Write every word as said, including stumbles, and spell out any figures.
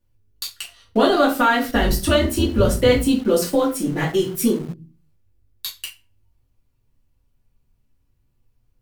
one over five times twenty plus thirty plus forty na eighteen.